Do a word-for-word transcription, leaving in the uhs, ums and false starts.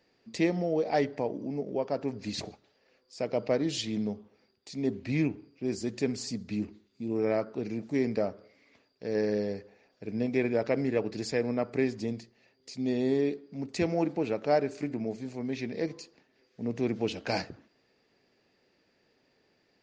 mutemo weaipa wakatobviswa. Saka pari zvino tine bill reZ M C bill iro riri kuenda eh, rinenge rakamirira kuti risainwe napresident. Tine mutemo uripo zvakare Freedom of Information Act unotoripo zvakare.